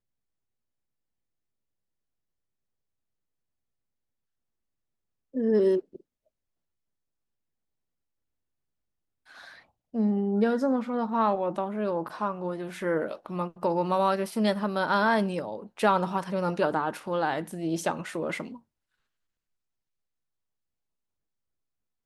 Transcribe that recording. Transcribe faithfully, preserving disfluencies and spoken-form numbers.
呃，嗯，你要这么说的话，我倒是有看过，就是什么狗狗、猫猫就训练它们按按钮，这样的话它就能表达出来自己想说什么。